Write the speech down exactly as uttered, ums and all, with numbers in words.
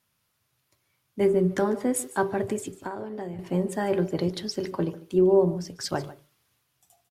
Desde entonces ha participado en la defensa de los derechos del colectivo homosexual.